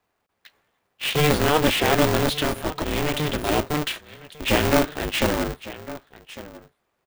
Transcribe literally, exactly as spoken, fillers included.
She is now the Shadow Minister for Community Development, Gender and Children.